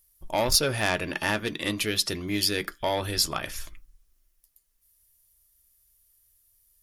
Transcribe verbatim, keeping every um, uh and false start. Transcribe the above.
Also had an avid interest in music all his life.